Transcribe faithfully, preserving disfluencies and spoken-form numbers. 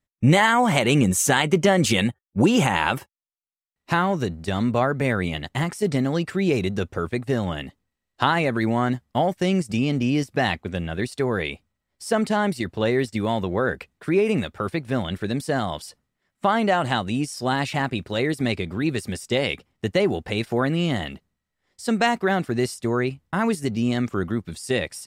Now heading inside the dungeon, we have How the Dumb Barbarian Accidentally Created the Perfect Villain. Hi everyone, All Things D and D is back with another story. Sometimes your players do all the work, creating the perfect villain for themselves. Find out how these slash-happy players make a grievous mistake that they will pay for in the end. Some background for this story: I was the D M for a group of six,